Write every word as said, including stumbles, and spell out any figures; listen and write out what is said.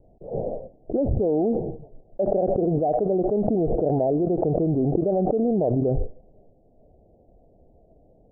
Lo show è caratterizzato dalle continue schermaglie dei contendenti davanti all'immobile.